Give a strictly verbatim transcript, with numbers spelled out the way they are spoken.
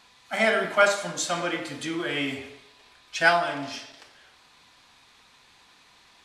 I had a request from somebody to do a challenge